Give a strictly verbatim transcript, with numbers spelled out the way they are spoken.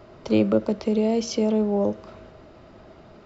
три богатыря и серый волк